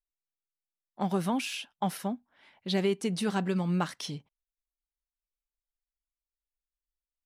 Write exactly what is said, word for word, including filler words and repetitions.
En revanche, enfant, j'avais été durablement marquée.